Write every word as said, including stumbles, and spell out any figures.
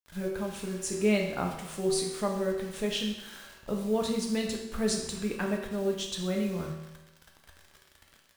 her confidence again after forcing from her a confession of what is meant at present to be unacknowledged to anyone.